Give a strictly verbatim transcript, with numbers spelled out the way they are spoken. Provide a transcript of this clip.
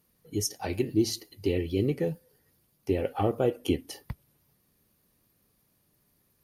ist eigentlich derjenige, der Arbeit gibt.